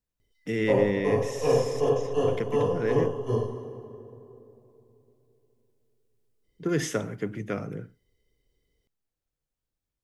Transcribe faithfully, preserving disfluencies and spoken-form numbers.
E... s- Ho capito, Valeria? Dove sta la capitale?